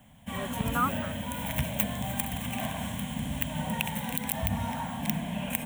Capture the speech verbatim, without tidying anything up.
Making an offer.